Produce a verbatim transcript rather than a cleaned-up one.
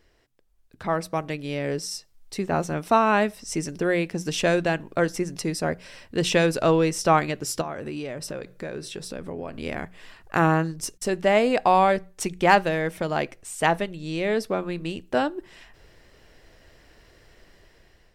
corresponding years, two thousand five, season three, because the show then, or season two, sorry, the show's always starting at the start of the year, so it goes just over one year. And so they are together for like seven years when we meet them.